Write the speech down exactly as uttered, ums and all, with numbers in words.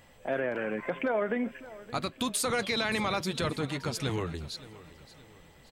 अरे अरे अरे कसले होर्डिंग? आता तूच सगळं केलं आणि मलाच विचारतोय की कसले होर्डिंग?